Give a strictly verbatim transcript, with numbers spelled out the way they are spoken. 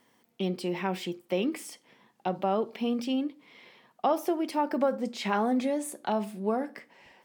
into how she thinks about painting. Also, we talk about the challenges of work.